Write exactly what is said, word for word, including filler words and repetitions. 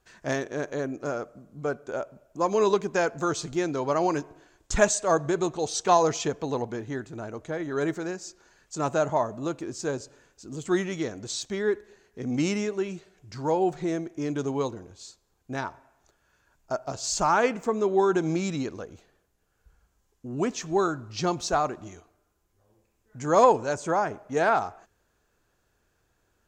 And, and uh, but uh, I want to look at that verse again, though. But I want to test our biblical scholarship a little bit here tonight. Okay, you ready for this? It's not that hard. Look, it says. Let's read it again. The Spirit immediately drove him into the wilderness. Now, aside from the word immediately, which word jumps out at you? Drove, that's right. Yeah.